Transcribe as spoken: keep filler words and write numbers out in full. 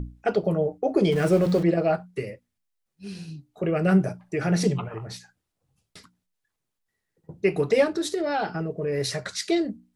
あとこの奥に謎の扉があって、これは何だっていう話にもなりました。で、ご提案としては、あのこれ、借地権